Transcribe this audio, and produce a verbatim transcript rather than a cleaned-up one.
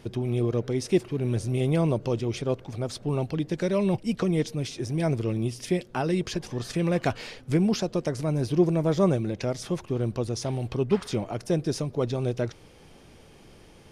Unii Europejskiej, w którym zmieniono podział środków na wspólną politykę rolną i konieczność zmian w rolnictwie, ale i przetwórstwie mleka. Wymusza to tak zwane zrównoważone mleczarstwo, w którym poza samą produkcją akcenty są kładzione tak